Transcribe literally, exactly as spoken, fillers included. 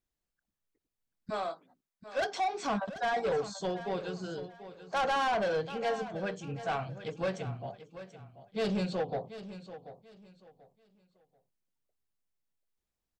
嗯，可是通常人家有说过，就是大大的人应该是不会紧张，也不会紧绷，你有听说过？